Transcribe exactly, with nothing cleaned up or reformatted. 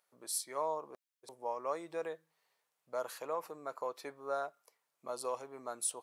بسیار والایی داره، برخلاف مکاتب و مذاهب منسوخ